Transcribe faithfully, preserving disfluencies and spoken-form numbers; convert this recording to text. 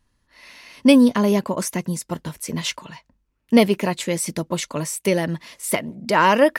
Není ale jako ostatní sportovci na škole. Nevykračuje si to po škole stylem jsem dark